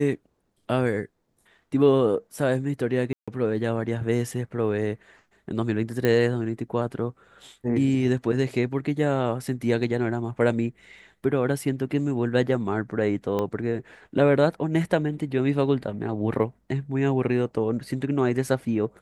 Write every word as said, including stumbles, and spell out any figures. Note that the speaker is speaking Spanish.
Eh, a ver, tipo, sabes mi historia que yo probé ya varias veces, probé en dos mil veintitrés, dos mil veinticuatro Sí, y después dejé porque ya sentía que ya no era más para mí, pero ahora siento que me vuelve a llamar por ahí todo, porque la verdad, honestamente, yo en mi facultad me aburro, es muy aburrido todo, siento que no hay desafío.